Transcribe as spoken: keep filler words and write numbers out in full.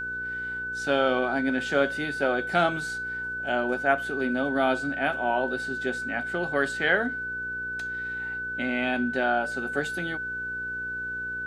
So I'm going to show it to you. So it comes uh, with absolutely no rosin at all. This is just natural horsehair. And uh, so the first thing you